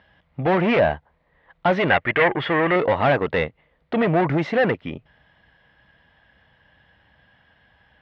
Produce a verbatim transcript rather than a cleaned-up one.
বঢ়িয়া। আজি নাপিতৰ ওচৰলৈ অহাৰ আগতে তুমি মূৰ ধুইছিলা নেকি?